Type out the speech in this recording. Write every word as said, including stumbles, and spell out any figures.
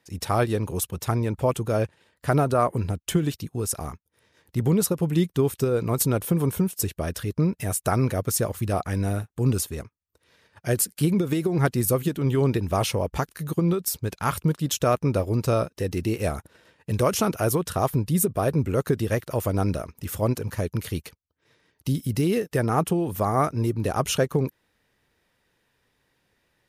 Italien, Großbritannien, Portugal, Kanada und natürlich die U S A. Die Bundesrepublik durfte neunzehnhundertfünfundfünfzig beitreten, erst dann gab es ja auch wieder eine Bundeswehr. Als Gegenbewegung hat die Sowjetunion den Warschauer Pakt gegründet, mit acht Mitgliedstaaten, darunter der D D R. In Deutschland also trafen diese beiden Blöcke direkt aufeinander, die Front im Kalten Krieg. Die Idee der NATO war neben der Abschreckung